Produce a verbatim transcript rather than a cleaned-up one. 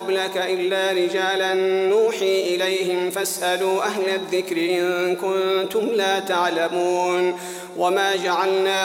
قبلك إلا رجالا نوحي إليهم فاسألوا أهل الذكر إن كنتم لا تعلمون وما جعلنا